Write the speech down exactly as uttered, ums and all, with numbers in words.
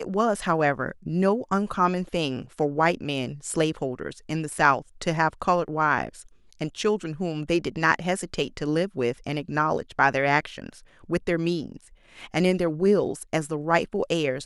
It was, however, no uncommon thing for white men, slaveholders in the South, to have colored wives and children whom they did not hesitate to live with and acknowledge by their actions, with their means, and in their wills as the rightful heirs